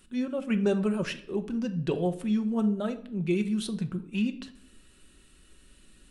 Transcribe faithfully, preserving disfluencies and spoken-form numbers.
Do you not remember how she opened the door for you one night and gave you something to eat?